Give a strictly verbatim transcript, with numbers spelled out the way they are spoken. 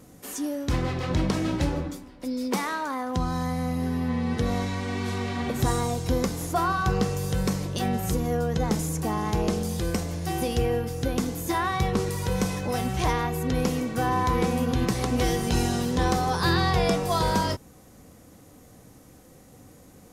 You, and now I wonder if I could fall into the sky. Do you think time went past me by? 'Cause you know I'd walk.